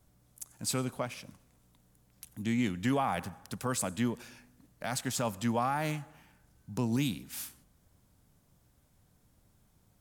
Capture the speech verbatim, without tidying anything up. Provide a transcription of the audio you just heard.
And so the question, do you, do I, to, to personalize, do, ask yourself, do I believe